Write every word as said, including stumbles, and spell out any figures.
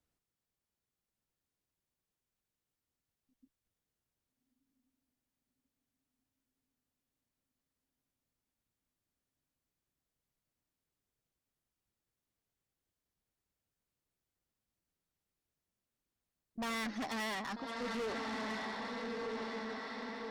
Nah, heeh, aku setuju.